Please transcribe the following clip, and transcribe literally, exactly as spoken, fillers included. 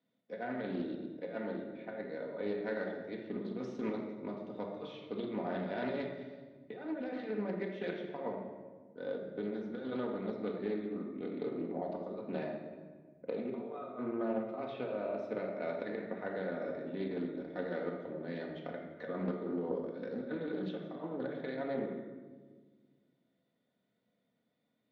اعمل اعمل حاجة أو أي حاجة عشان تجيب فلوس، بس ما ت- ما تتخطاش حدود معينة. يعني إيه؟ يعني من الآخر ما تجيبش قرش حرام. آه، بالنسبة لنا وبالنسبة لإيه ل- ل- لمعتقداتنا يعني. اللي هو ما ينفعش أسرق، أتاجر بحاجة الليجل، حاجة غير قانونية، مش عارف الكلام ده كله، لأن القرش الحرام من الآخر يعني.